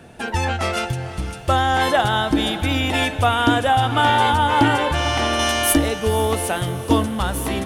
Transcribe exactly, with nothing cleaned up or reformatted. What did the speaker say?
Para vivir y para amar se gozan con más